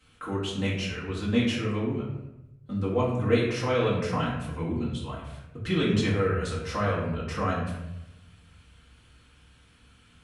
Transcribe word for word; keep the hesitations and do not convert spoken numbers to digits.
court's nature was the nature of a woman, and the one great trial and triumph of a woman's life, appealing to her as a trial and a triumph.